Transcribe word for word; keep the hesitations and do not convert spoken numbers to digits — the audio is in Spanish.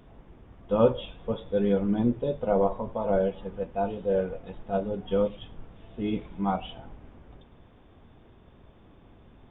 Dodge posteriormente trabajó para el Secretario de Estado George C. Marshall.